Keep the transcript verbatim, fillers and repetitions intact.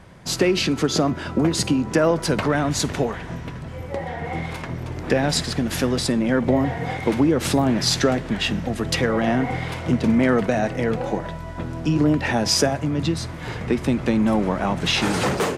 Station for some Whiskey Delta ground support. Dask is going to fill us in airborne, but we are flying a strike mission over Tehran into Mehrabad Airport. E-Lint has sat images. They think they know where al-Bashir is.